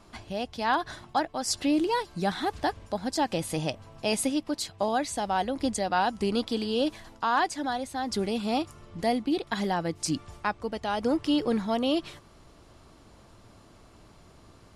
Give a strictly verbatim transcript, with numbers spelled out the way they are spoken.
है क्या और ऑस्ट्रेलिया यहाँ तक पहुँचा कैसे है? ऐसे ही कुछ और सवालों के जवाब देने के लिए आज हमारे साथ जुड़े हैं दलबीर अहलावत जी। आपको बता दूं कि उन्होंने